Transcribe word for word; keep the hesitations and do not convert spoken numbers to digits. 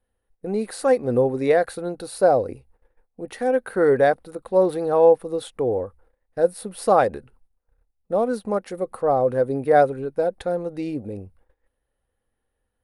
in the excitement over the accident to Sally, which had occurred after the closing hour for the store, had subsided, not as much of a crowd having gathered at that time of the evening